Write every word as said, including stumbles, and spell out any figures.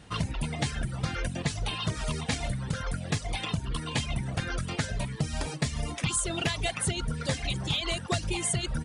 E se un ragazzetto che tiene qualche insetto